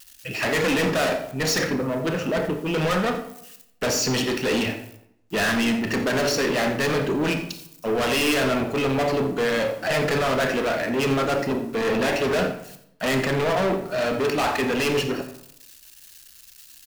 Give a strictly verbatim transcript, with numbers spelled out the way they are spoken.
الحاجات اللي انت نفسك تبقى موجوده في الاكل كل مره بس مش بتلاقيها. يعني بتبقى نفس يعني دايما تقول هو ليه انا كل ما اطلب ايا كان نوع الاكل بقى، ليه ما اطلب الاكل ده ايا كان نوعه بيطلع كده، ليه مش بيطلع